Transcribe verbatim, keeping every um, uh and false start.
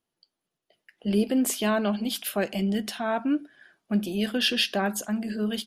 Lebensjahr noch nicht vollendet haben und die irische Staatsangehörigkeit